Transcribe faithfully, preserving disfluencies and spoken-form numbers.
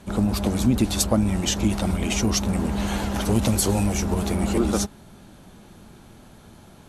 Кому что, возьмите эти спальные мешки там или еще что-нибудь, что вы там целую ночь будете находиться.